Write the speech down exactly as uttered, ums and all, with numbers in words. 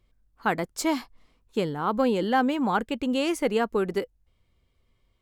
அடச்சே! என் லாபம் எல்லாமே மார்க்கெட்டிங்கே சரியா போயிடுது.